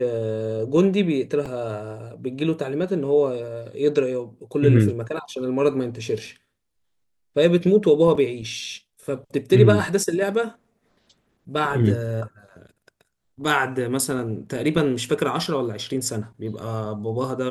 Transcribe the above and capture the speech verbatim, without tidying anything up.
آه، جندي بيقتلها، بتجيله تعليمات ان هو يضرب كل اللي في مهم. المكان عشان المرض ما ينتشرش. فهي بتموت وابوها بيعيش، فبتبتدي بقى مهم. احداث اللعبه بعد مهم. بعد مثلا تقريبا مش فاكر عشرة ولا عشرين سنه، بيبقى باباها ده